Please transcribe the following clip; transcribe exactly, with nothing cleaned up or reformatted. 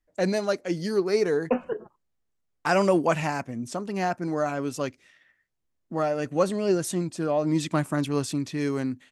And then like a year later, I don't know what happened. Something happened where I was like, where I like wasn't really listening to all the music my friends were listening to. And